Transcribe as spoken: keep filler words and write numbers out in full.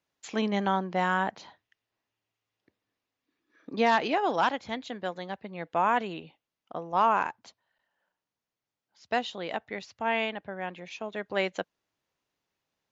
Let's lean in on that. Yeah, you have a lot of tension building up in your body, a lot, especially up your spine, up around your shoulder blades. Up.